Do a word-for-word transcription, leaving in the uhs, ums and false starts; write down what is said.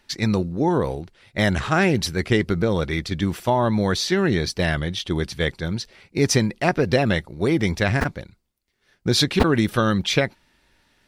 in the world and hides the capability to do far more serious damage to its victims, it's an epidemic waiting to happen. The security firm Check